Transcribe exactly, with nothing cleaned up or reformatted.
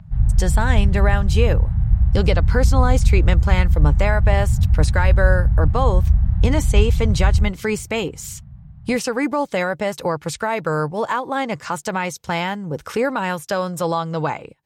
It's designed around you. You'll get a personalized treatment plan from a therapist, prescriber, or both in a safe and judgment-free space. Your Cerebral therapist or prescriber will outline a customized plan with clear milestones along the way.